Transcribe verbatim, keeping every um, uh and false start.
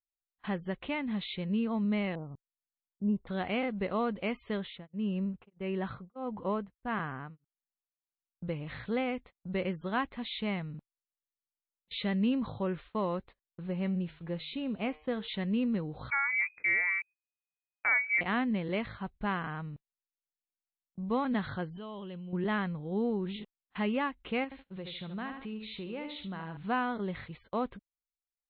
הזקן השני אומר, נתראה בעוד עשר שנים כדי לחגוג עוד פעם. בהחלט, בעזרת השם. שנים חולפות, והם נפגשים עשר שנים מאוחר. לאן נלך הפעם? בוא נחזור למולן רוז'. היה כיף ושמעתי שיש מעבר לכיסאות